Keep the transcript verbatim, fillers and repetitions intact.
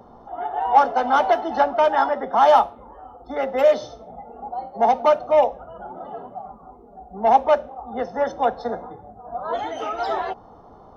और कर्नाटक की जनता ने हमें दिखाया कि ये देश मोहब्बत को मोहब्बत इस देश को अच्छी लगती है।